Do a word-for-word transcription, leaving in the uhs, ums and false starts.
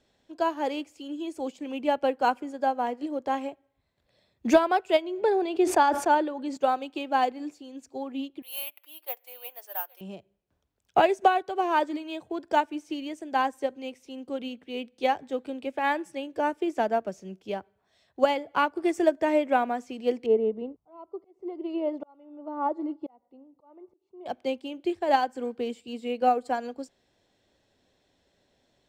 उनका हर एक सीन ही social media पर काफ़ी ज़्यादा वायरल होता है। ड्रामा ट्रेंडिंग पर होने के साथ साथ लोग इस ड्रामे के वायरल सीन्स को रिक्रिएट भी करते हुए नजर आते हैं और इस बार तो वहाज अली ने खुद काफ़ी सीरियस अंदाज से अपने एक सीन को रिक्रिएट किया जो कि उनके फैंस ने काफ़ी ज़्यादा पसंद किया। वेल well, आपको कैसा लगता है ड्रामा सीरियल तेरे बिन और आपको कैसी लग रही है इस ड्रामे में वहाज अली की एक्टिंग? कमेंट सेक्शन में अपने कीमती ख्यालात ज़रूर पेश कीजिएगा और चैनल को